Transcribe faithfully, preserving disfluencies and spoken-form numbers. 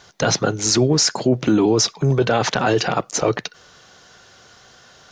Dass man so skrupellos unbedarfte Alte abzockt.